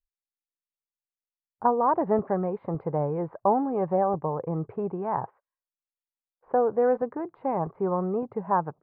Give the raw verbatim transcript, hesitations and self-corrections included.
A lot of information today is only available in P D F, so there is a good chance you will need to have